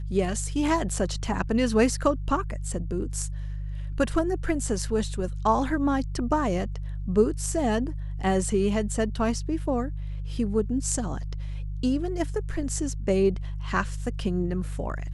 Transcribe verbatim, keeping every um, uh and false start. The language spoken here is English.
"Yes, he had such a tap in his waistcoat pocket," said Boots. But when the princess wished with all her might to buy it, Boots said, as he had said twice before, he wouldn't sell it, even if the princess bade half the kingdom for it.